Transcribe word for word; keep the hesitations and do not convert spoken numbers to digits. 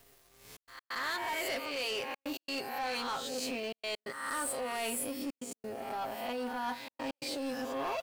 Absolutely. Thank you very much for tuning in. As always, if you do about a favour, make sure you